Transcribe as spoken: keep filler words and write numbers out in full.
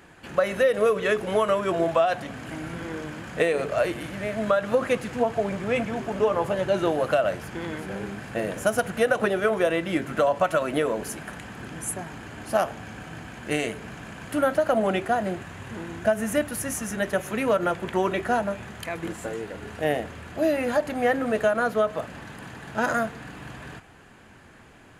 By then wewe hujawahi kumuona huyo Mumbahati. Mm. Eh, ma advocate tu wako wengi wengi huku ndio wanaofanya kazi za uwakala hizo. Mm. Eh, sasa tukienda kwenye vyombo vya redio tutawapata wenyewe wahusika. Sawa. Sawa. Eh, tunataka muonekane. Mm. Kazi zetu sisi zinachafuliwa na kutoonekana kabisa. Eh, wewe hati mia nne umekaa nazo hapa. Ah ah.